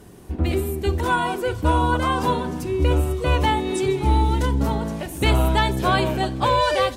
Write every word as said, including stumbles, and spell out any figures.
Bist du greisig oder rot, bist lebendig oder tot, bist ein Teufel oder